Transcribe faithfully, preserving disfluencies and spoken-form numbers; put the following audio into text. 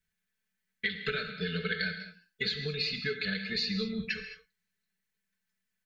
El Prat de Llobregat es un municipio que ha crecido mucho.